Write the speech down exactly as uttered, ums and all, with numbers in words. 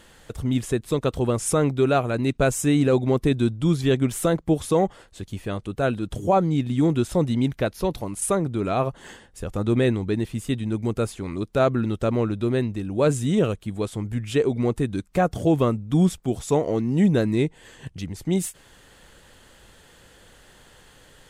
quatre mille sept cent quatre-vingt-cinq dollars l'année passée, il a augmenté de douze virgule cinq pour cent, ce qui fait un total de trois millions deux cent dix mille quatre cent trente-cinq dollars. Certains domaines ont bénéficié d'une augmentation notable, notamment le domaine des loisirs, qui voit son budget augmenter de quatre-vingt-douze pour cent en une année. Jim Smith